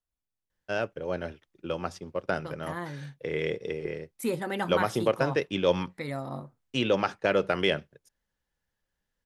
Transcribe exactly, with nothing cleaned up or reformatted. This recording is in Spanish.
pero bueno, es lo más importante, ¿no? Total. Eh, eh, Sí, es lo menos lo más mágico, importante y lo, pero y lo más caro también.